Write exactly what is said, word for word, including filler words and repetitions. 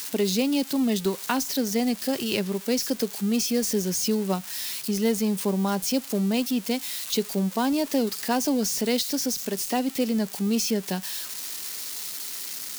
Напрежението между AstraZeneca и Европейската комисия се засилва. Излезе информация по медиите, че компанията е отказала среща с представители на комисията.